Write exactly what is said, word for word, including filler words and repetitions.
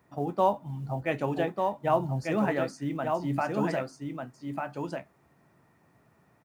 好多唔同嘅組織，多有唔少係由市民自發組成，由市民自發組成。